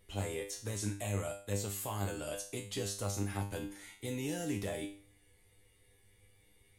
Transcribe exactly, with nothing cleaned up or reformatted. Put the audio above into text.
play it, there's an error, there's a file alert, it just doesn't happen. In the early day,